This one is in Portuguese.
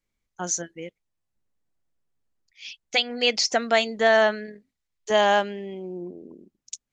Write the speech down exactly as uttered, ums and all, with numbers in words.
Estás a ver? Tenho medo também da, da,